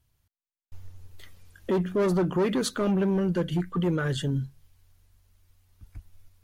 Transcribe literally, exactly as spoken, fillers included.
It was the greatest compliment that he could imagine.